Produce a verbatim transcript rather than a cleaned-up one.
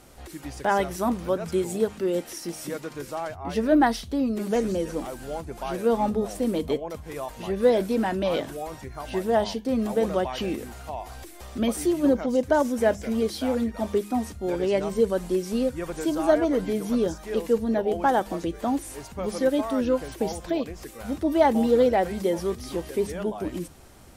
Par exemple, votre désir peut être ceci. Je veux m'acheter une nouvelle maison. Je veux rembourser mes dettes. Je veux aider ma mère. Je veux acheter une nouvelle voiture. Mais si vous ne pouvez pas vous appuyer sur une compétence pour réaliser votre désir, si vous avez le désir et que vous n'avez pas la compétence, vous serez toujours frustré. Vous pouvez admirer la vie des autres sur Facebook ou Instagram.